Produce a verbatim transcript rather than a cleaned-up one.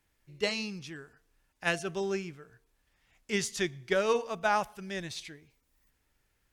danger as a believer is to go about the ministry